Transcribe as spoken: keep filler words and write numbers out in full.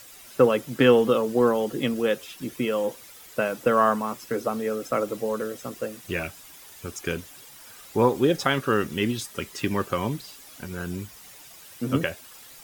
to like build a world in which you feel that there are monsters on the other side of the border or something. Yeah, that's good. Well, we have time for maybe just like two more poems, and then mm-hmm. okay.